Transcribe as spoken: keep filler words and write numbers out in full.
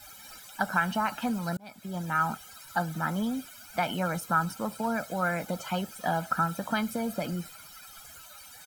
A contract can limit the amount of money that you're responsible for or the types of consequences that you